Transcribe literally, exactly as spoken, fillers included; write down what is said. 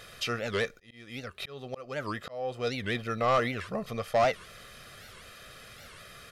and you either kill the one, whatever he calls, whether you need it or not, or you just run from the fight.